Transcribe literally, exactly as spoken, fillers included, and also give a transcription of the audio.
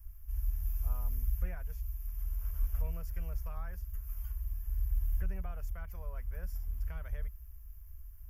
Um, but yeah, just boneless, skinless thighs. Good thing about a spatula like this, it's kind of a heavy